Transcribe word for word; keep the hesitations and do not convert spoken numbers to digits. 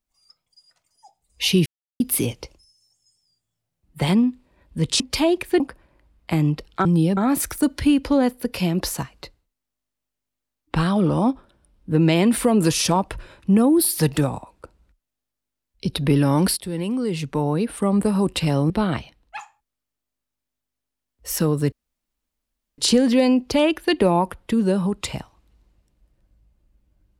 She feeds it. Then the chick take the dog and Anya ask the people at the campsite. Paolo, the man from the shop, knows the dog. It belongs to an English boy from the hotel nearby. So the children take the dog to the hotel.